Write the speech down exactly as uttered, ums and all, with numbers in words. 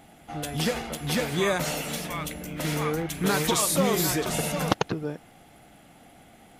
Yeah, yeah, yeah. Not just music.